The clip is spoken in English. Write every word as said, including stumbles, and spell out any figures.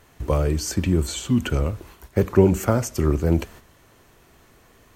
by city of Suta had grown faster than